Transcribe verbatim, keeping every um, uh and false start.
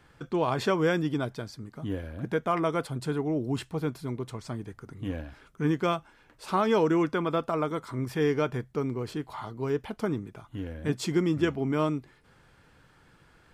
또 아시아 외환위기 났지 않습니까? 예. 그때 달러가 전체적으로 오십 퍼센트 정도 절상이 됐거든요. 예. 그러니까 상황이 어려울 때마다 달러가 강세가 됐던 것이 과거의 패턴입니다. 예. 지금 이제 음. 보면